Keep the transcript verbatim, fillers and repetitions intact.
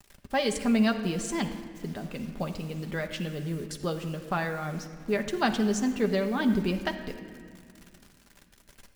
"Fight is coming up the ascent," said Duncan, pointing in the direction of a new explosion of firearms. "We are too much in the center of their line to be effective."